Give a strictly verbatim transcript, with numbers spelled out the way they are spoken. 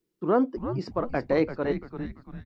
तुरंत इस पर अटैक करें